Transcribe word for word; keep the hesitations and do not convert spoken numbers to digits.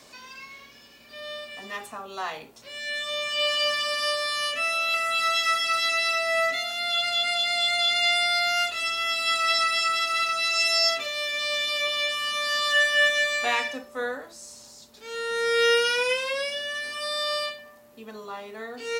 And that's how light. Back to first. Even lighter.